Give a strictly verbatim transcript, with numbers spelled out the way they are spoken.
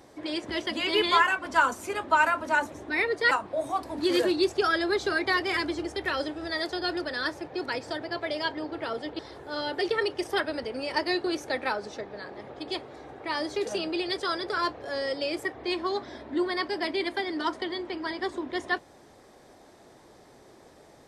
Place कर सकते हैं। ये भी बारह पचास, सिर्फ बारह पचास, बारह पचास बहुत खूबसूरत। ये देखो ये इसकी ऑल ओवर शर्ट आ गई। आप इसका ट्राउजर पे बनाना चाहो तो आप लोग बना सकते हो। बाईस सौ रुपए का पड़ेगा आप लोगों को ट्राउजर की, बल्कि हम इक्कीस सौ रुपए में देंगे अगर कोई इसका ट्राउजर शर्ट बनाना है। ठीक है, ट्राउजर शर्ट सेम भी लेना चाहो ना तो आप आ, ले सकते हो। ब्लू मैंने आपका कर दिया रेफर, इनबॉक्स कर दें पिंक वाले का सूट का स्टफ।